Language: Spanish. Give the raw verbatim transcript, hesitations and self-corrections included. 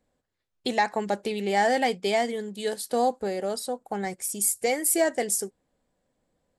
y la compatibilidad de la idea de un Dios todopoderoso con la existencia del